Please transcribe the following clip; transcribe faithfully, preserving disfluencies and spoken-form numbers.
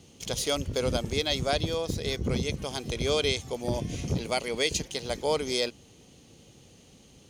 Pero también hay varios eh, proyectos anteriores como el barrio Becher, que es la Corvi, el